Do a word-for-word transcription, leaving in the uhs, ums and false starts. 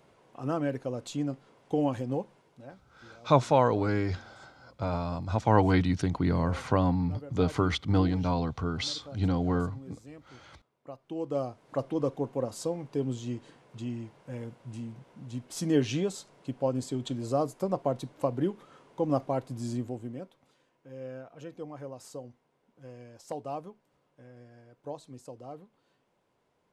na América Latina com a Renault, né? How far away, um, how far away do you think we are from the first million dollar purse? You know, we're para toda para toda a corporação em termos de de, é, de de sinergias que podem ser utilizadas tanto na parte fabril como na parte de desenvolvimento. É, a gente tem uma relação é, saudável, é, próxima e saudável.